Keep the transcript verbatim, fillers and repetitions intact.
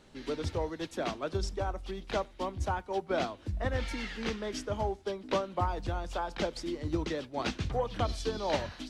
With a story to tell, I just got a free cup from Taco Bell. And M T V makes the whole thing fun. Buy a giant-sized Pepsi and you'll get one. Four cups in all.